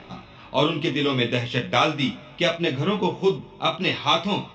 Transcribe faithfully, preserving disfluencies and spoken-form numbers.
और उनके दिलों में दहशत डाल दी कि अपने घरों को खुद अपने हाथों